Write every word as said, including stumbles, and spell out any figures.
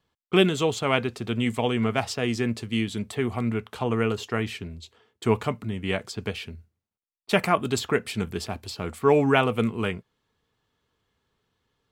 Glynn has also edited a new volume of essays, interviews and two hundred colour illustrations to accompany the exhibition. Check out the description of this episode for all relevant links.